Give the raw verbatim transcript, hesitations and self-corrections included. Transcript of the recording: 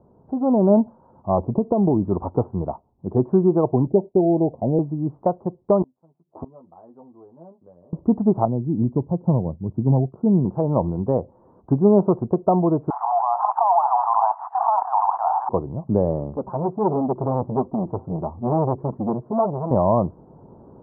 최근에는 어, 주택담보 위주로 바뀌었습니다. 대출 규제가 본격적으로 강해지기 시작했던 이천십구 년 말 정도에는 네. 피투피 잔액이 일조 팔천억 원, 뭐 지금하고 큰 차이는 없는데 그 중에서 주택담보대출 거든요. 네. 당시에 그런데 그런 지적도 있었습니다. 이런 대출 규제를 심하게 하면